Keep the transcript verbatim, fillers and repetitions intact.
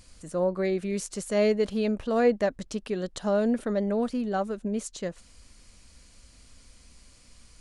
Missus Orgreave used to say that he employed that particular tone from a naughty love of mischief.